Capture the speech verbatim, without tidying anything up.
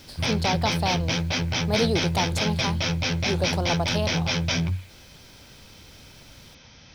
คุณจอยกับแฟนไม่ได้อยู่ด้วยกันใช่ไหมคะอยู่กันคนละประเทศเหรอ